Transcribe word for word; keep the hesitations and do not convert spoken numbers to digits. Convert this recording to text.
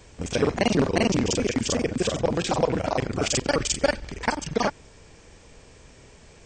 If they were annual, annual, so you see it. This is what we're talking about. Perspective. How's God